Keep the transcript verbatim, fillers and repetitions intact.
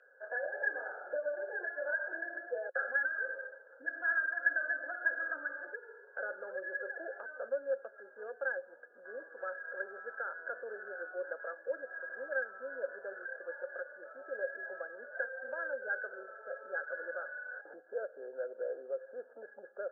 Поэтому доверительно назывательный язык. Родному языку автономия посвятила праздник – День чувашского языка, который ежегодно проходит в день рождения выдающегося просветителя и гуманиста Ивана Яковлевича Яковлева. Сейчас я иногда и в общественных местах